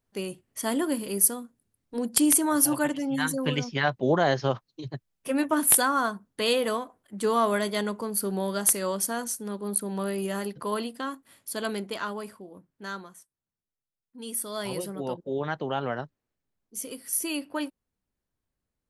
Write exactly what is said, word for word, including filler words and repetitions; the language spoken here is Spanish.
Té. ¿Sabes lo que es eso? Muchísimo No, azúcar tenía felicidad, seguro. felicidad pura eso. ¿Qué me pasaba? Pero yo ahora ya no consumo gaseosas, no consumo bebidas alcohólicas, solamente agua y jugo, nada más. Ni soda y Agua y eso no jugo, tomo. jugo natural, ¿verdad? Sí, sí,